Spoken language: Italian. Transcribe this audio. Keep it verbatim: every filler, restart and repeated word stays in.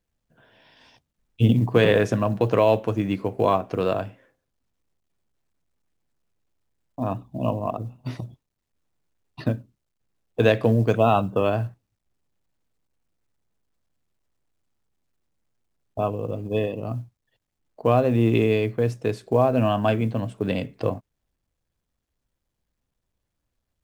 cinque sembra un po' troppo, ti dico quattro, dai. Ah, meno male. Ed è comunque tanto, eh. Cavolo, davvero. eh. Quale di queste squadre non ha mai vinto uno scudetto?